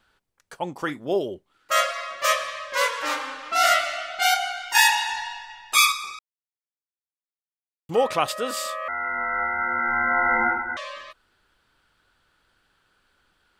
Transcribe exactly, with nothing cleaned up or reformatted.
concrete wall. More clusters.